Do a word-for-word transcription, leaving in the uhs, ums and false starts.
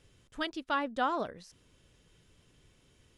twenty-five dollars.